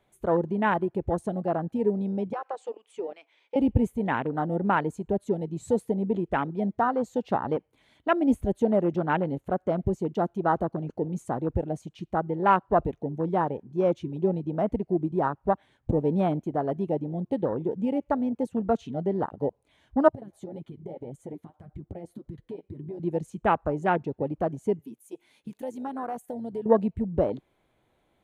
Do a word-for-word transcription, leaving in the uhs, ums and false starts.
straordinari che possano garantire un'immediata soluzione e ripristinare una normale situazione di sostenibilità ambientale e sociale. L'amministrazione regionale nel frattempo si è già attivata con il commissario per la siccità dell'acqua per convogliare dieci milioni di metri cubi di acqua provenienti dalla diga di Montedoglio direttamente sul bacino del lago. Un'operazione che deve essere fatta al più presto perché per biodiversità, paesaggio e qualità di servizi il Trasimeno resta uno dei luoghi più belli